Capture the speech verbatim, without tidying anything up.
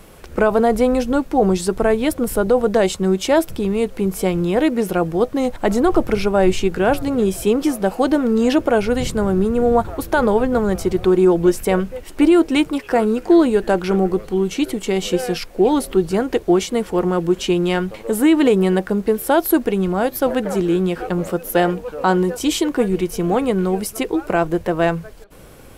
Право на денежную помощь за проезд на садово-дачные участки имеют пенсионеры, безработные, одиноко проживающие граждане и семьи с доходом ниже прожиточного минимума, установленного на территории области. В период летних каникул ее также могут получить учащиеся школы, студенты очной формы обучения. Заявления на компенсацию принимаются в отделениях эм эф цэ. Анна Тищенко, Юрий Тимонин, новости Улправда ТВ.